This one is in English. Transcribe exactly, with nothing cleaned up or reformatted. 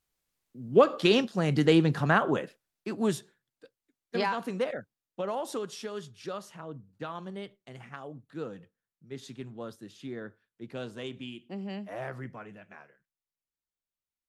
what game plan did they even come out with? It was, there yeah. was nothing there. But also it shows just how dominant and how good Michigan was this year because they beat mm-hmm. everybody that mattered.